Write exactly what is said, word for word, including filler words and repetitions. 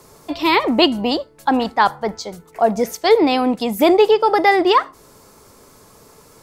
हैं big B Amitabh Bachchan, और जिस फिल्म ने उनकी जिंदगी को बदल दिया